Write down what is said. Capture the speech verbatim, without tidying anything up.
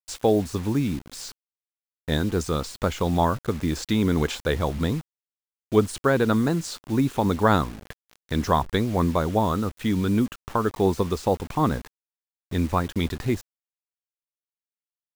folds of leaves, and, as a special mark of the esteem in which they held me, would spread an immense leaf on the ground, and dropping one by one a few minute particles of the salt upon it, invite me to taste